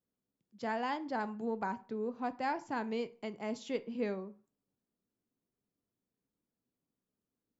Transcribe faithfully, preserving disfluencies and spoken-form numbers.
Jalan Jambu Batu Hotel Summit and Astrid Hill